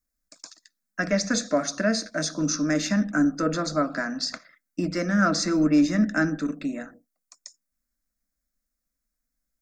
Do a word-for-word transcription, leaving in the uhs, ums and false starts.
Aquestes postres es consumeixen en tots els Balcans i tenen el seu origen en Turquia.